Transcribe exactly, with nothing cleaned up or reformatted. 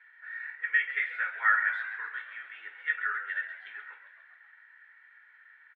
In many cases, that wire has some sort of a U V inhibitor in it to keep it from